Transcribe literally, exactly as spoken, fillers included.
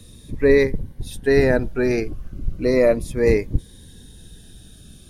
Spray, stay and pray, play and sway.